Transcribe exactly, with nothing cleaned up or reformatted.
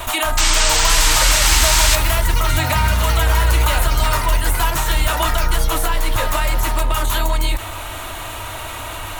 Тирав меня упасть, я видел много грязи, прожигаю будто радуги. Со мной ходят старшие, я будто в детском садике. Твои типы бомжи, у них